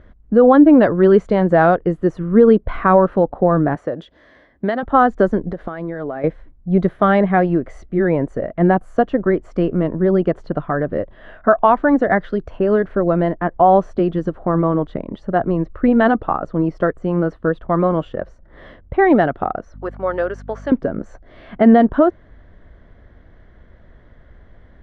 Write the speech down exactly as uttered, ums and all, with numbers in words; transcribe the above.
The one thing that really stands out is this really powerful core message. Menopause doesn't define your life. You define how you experience it. And that's such a great statement, really gets to the heart of it. Her offerings are actually tailored for women at all stages of hormonal change. So that means premenopause, when you start seeing those first hormonal shifts. Perimenopause, with more noticeable symptoms. And then post